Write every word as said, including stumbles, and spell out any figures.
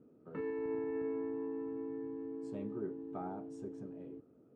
Same group, five, six, and eight.